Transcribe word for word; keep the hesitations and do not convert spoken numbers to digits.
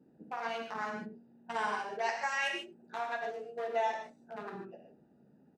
fine on, uh, that guy, I'll have to look for that, um,